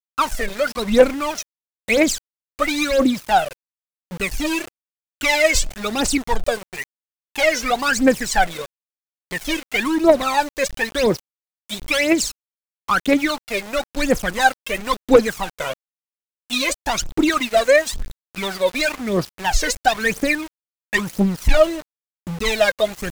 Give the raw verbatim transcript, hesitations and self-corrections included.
hacen los gobiernos es priorizar, decir qué es lo más importante, qué es lo más necesario, decir que el uno va antes que el dos y qué es aquello que no puede fallar, que no puede faltar. Y estas prioridades los gobiernos las establecen en función de la concepción